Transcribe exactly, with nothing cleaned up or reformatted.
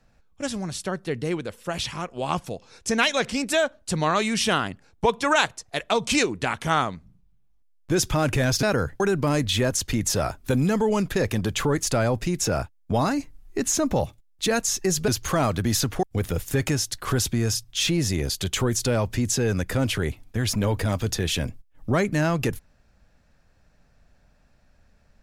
Who doesn't want to start their day with a fresh, hot waffle? Tonight, La Quinta, tomorrow you shine. Book direct at L Q dot com. This podcast is supported by Jets Pizza, the number one pick in Detroit-style pizza. Why? It's simple. Jets is proud to be supported with the thickest, crispiest, cheesiest Detroit-style pizza in the country. There's no competition. Right now, get